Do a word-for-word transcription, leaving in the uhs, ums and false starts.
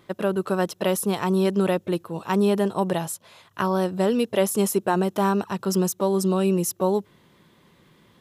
reprodukovať presne ani jednu repliku, ani jeden obraz, ale veľmi presne si pamätám, ako sme spolu s mojimi spolu